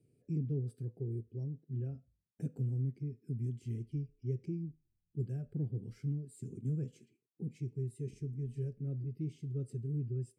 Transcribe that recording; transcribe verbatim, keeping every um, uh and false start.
і довгостроковий план для економіки в бюджеті, який буде проголошено сьогодні ввечері. Очікується, що бюджет на дві тисячі двадцять другий - двадцять